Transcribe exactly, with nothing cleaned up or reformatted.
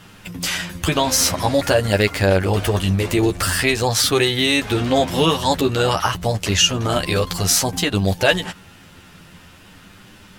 Prudence en montagne avec le retour d'une météo très ensoleillée. De nombreux randonneurs arpentent les chemins et autres sentiers de montagne.